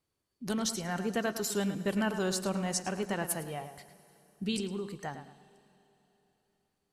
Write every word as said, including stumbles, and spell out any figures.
Donostian argitaratu zuen Bernardo Estornes argitaratzaileak, bi liburukitan.